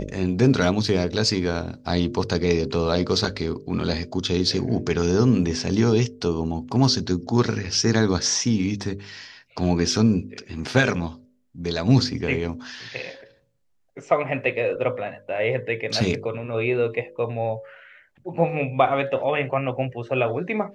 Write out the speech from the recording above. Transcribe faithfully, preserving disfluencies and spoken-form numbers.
en- dentro de la música clásica hay posta que hay de todo. Hay cosas que uno las escucha y dice, uh, pero ¿de dónde salió esto? Como, ¿cómo se te ocurre hacer algo así, viste? Como que son enfermos de la música, Sí, digamos. eh, son gente que de otro planeta. Hay gente que nace Sí. con un oído que es como, como un Beethoven cuando compuso la última.